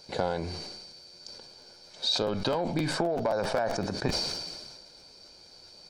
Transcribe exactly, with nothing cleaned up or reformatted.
kind. So don't be fooled by the fact that the